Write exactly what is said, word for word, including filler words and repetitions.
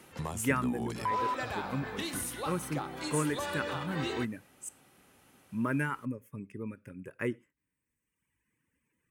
ꯌꯥꯝꯅ ꯅꯨꯡꯉꯥꯏꯕ ꯊꯧꯗꯣꯛ ꯑꯃ ꯑꯣꯏꯈꯤ ꯑꯃꯁꯨꯡ ꯀꯣꯂꯦꯖꯇ ꯑꯍꯥꯟꯕ ꯑꯣꯏꯅ ꯃꯅꯥ ꯑꯃ ꯐꯪꯈꯤꯕ ꯃꯇꯝꯗ ꯑꯩ